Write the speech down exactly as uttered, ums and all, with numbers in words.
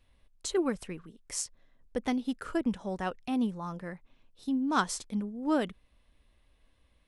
Two or three weeks. But then he couldn't hold out any longer. He must and would